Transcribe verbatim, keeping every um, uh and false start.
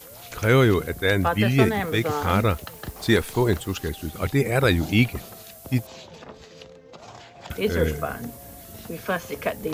kræver jo, at der er en Bare vilje i begge parter til at få en tostatsløsning. Og det er der jo ikke. De, Israel's fine. We first cut the